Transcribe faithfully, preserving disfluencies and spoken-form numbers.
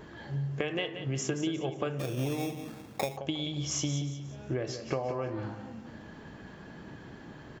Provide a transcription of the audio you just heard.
Bennett recently opened a new Kopi C restaurant.